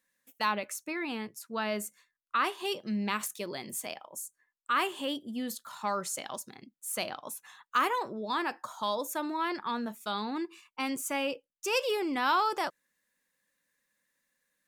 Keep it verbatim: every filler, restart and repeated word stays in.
that experience was I hate masculine sales. I hate used car salesman sales. I don't want to call someone on the phone and say, did you know that